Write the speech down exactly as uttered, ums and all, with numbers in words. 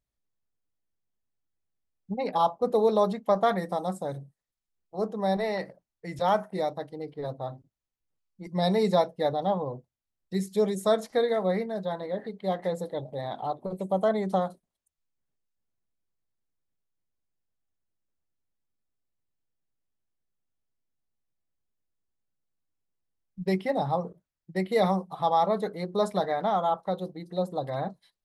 नहीं, आपको तो वो लॉजिक पता नहीं था ना सर। वो तो मैंने इजाद किया था कि नहीं किया था। मैंने इजाद किया था ना वो। जिस जो रिसर्च करेगा वही ना जानेगा कि क्या कैसे करते हैं, आपको तो पता नहीं था। देखिए ना हम देखिए हम हमारा जो ए प्लस लगा है ना और आपका जो बी प्लस लगा है,